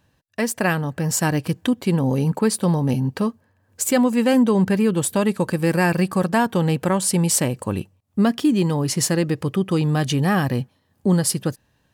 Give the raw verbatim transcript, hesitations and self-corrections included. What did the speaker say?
È strano pensare che tutti noi, in questo momento, stiamo vivendo un periodo storico che verrà ricordato nei prossimi secoli. Ma chi di noi si sarebbe potuto immaginare una situazione